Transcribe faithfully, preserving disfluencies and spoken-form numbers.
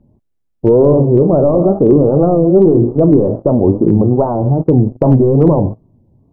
Vừa hiểu mà đó, các kiểu là nó giống như giống như là trong mọi chuyện mình qua hết trong trong game đúng không?